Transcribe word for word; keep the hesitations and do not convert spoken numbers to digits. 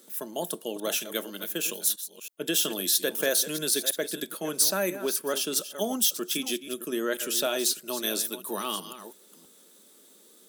from multiple Russian government officials. Additionally, steadfast noon is expected to coincide with Russia's own strategic nuclear exercise known as the Gram.